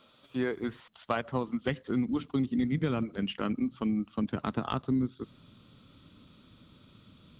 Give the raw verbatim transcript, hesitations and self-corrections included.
Hier ist zweitausendsechzehn ursprünglich in den Niederlanden entstanden von, von Theater Artemis.